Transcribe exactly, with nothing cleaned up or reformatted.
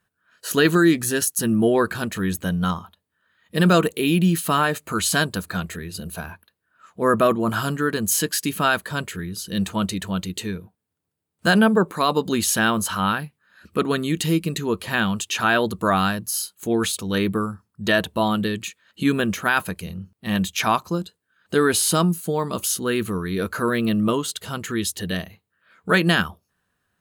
Slavery exists in more countries than not. In about eighty-five percent of countries, in fact, or about one hundred sixty-five countries in twenty twenty-two. That number probably sounds high, but when you take into account child brides, forced labor, debt bondage, human trafficking, and chocolate, there is some form of slavery occurring in most countries today, right now.